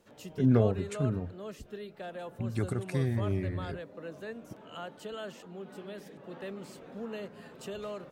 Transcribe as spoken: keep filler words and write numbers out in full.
No, de hecho no. Yo creo que